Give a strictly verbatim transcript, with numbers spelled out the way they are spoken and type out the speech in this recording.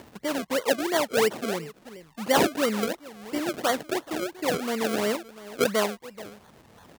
কিন্তু অভিনয় করেছিলেন, যার জন্য তিনি ষষ্ঠ শ্রেণীর ছেলেমেয়ে এবং